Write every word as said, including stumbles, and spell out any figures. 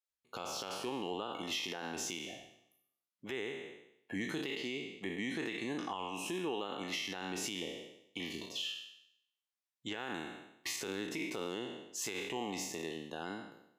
kastrasyonla olan ilişkilenmesiyle ve büyük öteki ve büyük ötekinin arzusuyla olan ilişkilenmesiyle ilgilidir. Yani psikanalitik tanı semptom listelerinden